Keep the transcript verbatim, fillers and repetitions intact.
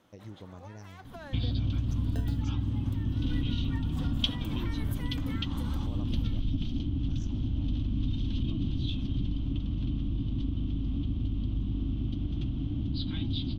แต่อยู่กับมันให้ได้เพราะเรา